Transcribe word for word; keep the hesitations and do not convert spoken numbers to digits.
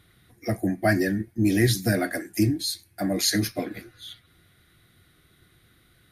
L'acompanyen milers d'alacantins amb els seus palmells.